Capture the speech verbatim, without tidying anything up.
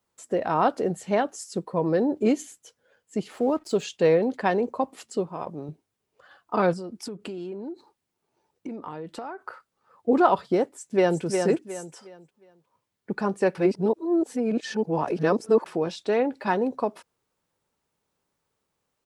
Art, ins Herz zu kommen, ist, sich vorzustellen, keinen Kopf zu haben. Also zu gehen im Alltag oder auch jetzt, während du während, sitzt. Während, während, während. Du kannst ja gleich nur unseelischen, boah, ich kann es noch vorstellen, keinen Kopf